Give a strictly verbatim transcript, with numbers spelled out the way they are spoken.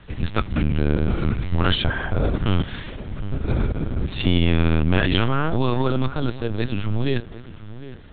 يستقبل مرشح في ماء الجامعة وهو المقال السابق رئيس الجمهورية.